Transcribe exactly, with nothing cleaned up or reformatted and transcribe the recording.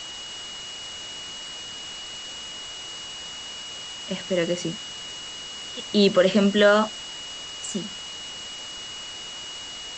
Espero que sí. Y por ejemplo, sí.